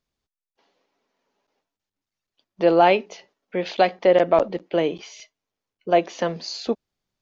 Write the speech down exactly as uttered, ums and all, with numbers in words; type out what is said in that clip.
The light reflected about the place, like some super